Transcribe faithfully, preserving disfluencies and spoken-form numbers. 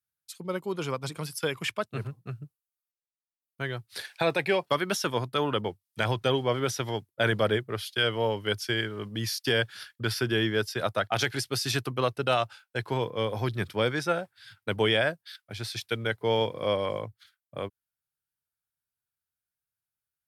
schopen jako udržovat. Neříkám si, co je jako špatně. Mm-hmm. Mega. Hele, tak jo, bavíme se o hotelu, nebo ne hotelu, bavíme se o anybody, prostě o věci, místě, kde se dějí věci a tak. A řekli jsme si, že to byla teda jako uh, hodně tvoje vize, nebo je, a že jsi ten jako uh, uh,